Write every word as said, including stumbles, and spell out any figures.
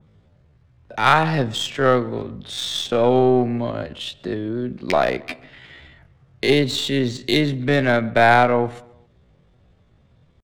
I have struggled so much, dude. Like, it's just, it's been a battle